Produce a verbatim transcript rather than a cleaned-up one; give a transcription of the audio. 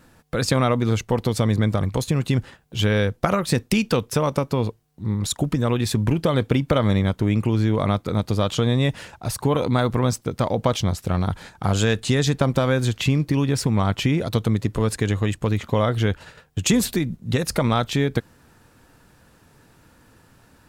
Presne ona robí so športovcami s mentálnym postihnutím, že paradoxne títo, celá táto skupina ľudí sú brutálne pripravení na tú inklúziu a na to, na to začlenenie a skôr majú problém tá opačná strana. A že tiež je tam tá vec, že čím tí ľudia sú mladší, a toto mi ty povedz, keďže chodíš po tých školách, že, že čím sú tí decka mladšie, tak